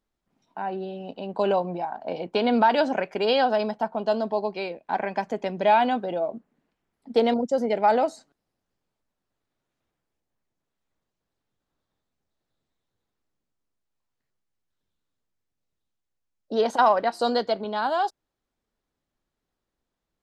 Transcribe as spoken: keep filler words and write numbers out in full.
ahí en Colombia? Eh, ¿tienen varios recreos? Ahí me estás contando un poco que arrancaste temprano, pero ¿tienen muchos intervalos? ¿Y esas horas son determinadas?